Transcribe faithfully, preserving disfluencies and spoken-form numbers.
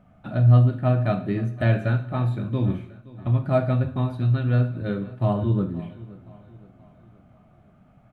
E, Hazır Kalkan'dayız dersen pansiyonda olur. Ama Kalkan'daki pansiyonlar biraz e, pahalı olabilir.